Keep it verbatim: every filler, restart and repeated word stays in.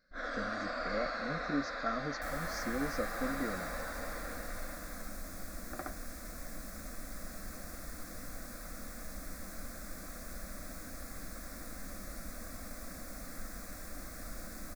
ficando de pé entre os carros com seus acordeões.